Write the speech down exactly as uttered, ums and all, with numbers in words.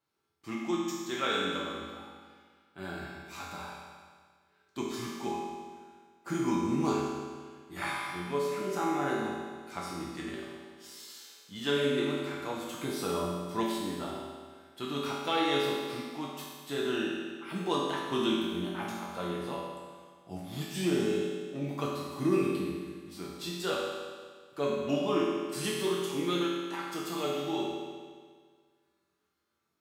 불꽃 축제가 연다고 합니다. 예, 바다, 또 불꽃, 그리고 음악. 야, 이거 상상만 해도 가슴이 뛰네요. 이장님은 가까워서 좋겠어요. 부럽습니다. 저도 가까이에서 불꽃 축제를 한번 딱 본 적이 있거든요. 아주 가까이에서. 어, 우주에 온 것 같은 그런 느낌이 있어요. 진짜, 그러니까 목을 구십 도로 정면을 딱 젖혀가지고